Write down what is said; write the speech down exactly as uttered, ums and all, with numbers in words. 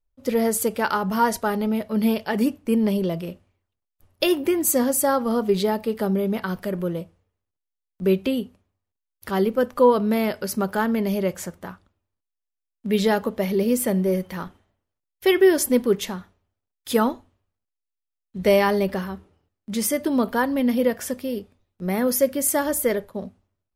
रहस्य का आभास पाने में उन्हें अधिक दिन नहीं लगे। एक दिन सहसा वह विजया के कमरे में आकर बोले, बेटी, कालीपत को अब मैं उस मकान में नहीं रख सकता। विजया को पहले ही संदेह था, फिर भी उसने पूछा, क्यों? दयाल ने कहा, जिसे तुम मकान में नहीं रख सकी, मैं उसे किस साहस से रखूं?